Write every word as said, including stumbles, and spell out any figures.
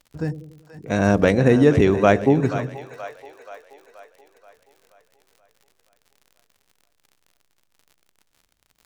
À, bạn có thể giới thiệu vài cuốn được không?